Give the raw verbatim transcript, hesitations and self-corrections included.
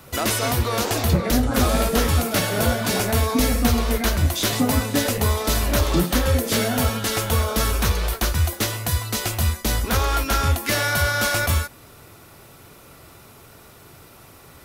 That sound good.